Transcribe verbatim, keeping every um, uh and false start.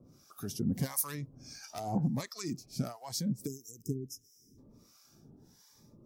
Christian McCaffrey. Uh, Mike Leach, uh, Washington State head coach.